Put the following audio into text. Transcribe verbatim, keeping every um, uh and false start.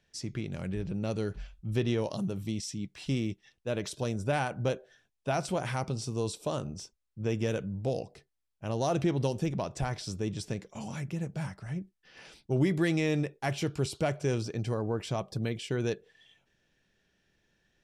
C P. Now, I did another video on the V C P that explains that, but that's what happens to those funds. They get it bulk. And a lot of people don't think about taxes. They just think, oh, I get it back, right? Well, we bring in extra perspectives into our workshop to make sure that